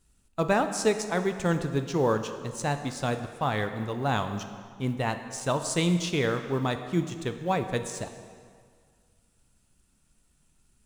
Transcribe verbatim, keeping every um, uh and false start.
About six I returned to the George and sat beside the fire in the lounge, in that self-same chair where my fugitive wife had sat.